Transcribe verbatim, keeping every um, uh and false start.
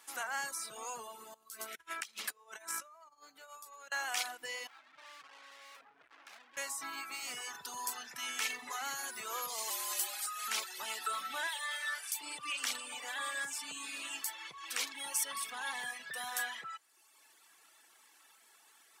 estás hoy, mi corazón llora de recibir tu último adiós. No puedo más vivir así, tú me haces falta.